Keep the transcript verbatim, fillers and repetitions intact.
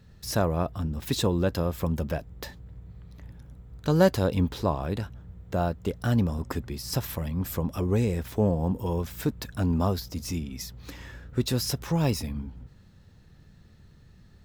Sarah an official letter from the vet. The letter implied that the animal could be suffering from a rare form of foot and mouth disease, which was surprising